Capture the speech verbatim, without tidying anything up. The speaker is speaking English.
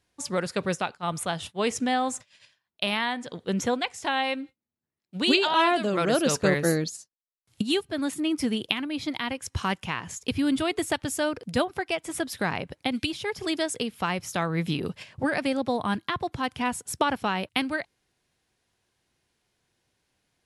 rotoscopers.com slash voicemails. And until next time, we, we are, are the Rotoscopers. Rotoscopers. You've been listening to the Animation Addicts podcast. If you enjoyed this episode, don't forget to subscribe and be sure to leave us a five-star review. We're available on Apple Podcasts, Spotify, and we're